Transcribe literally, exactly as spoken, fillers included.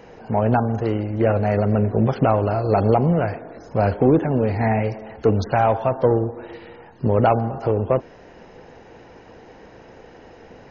Mỗi năm thì giờ này là mình cũng bắt đầu là lạnh lắm rồi. Và cuối tháng mười hai tuần sau khóa tu, mùa đông thường có